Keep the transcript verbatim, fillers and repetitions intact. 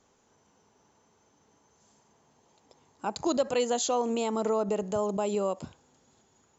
откуда произошел мем роберт долбоеб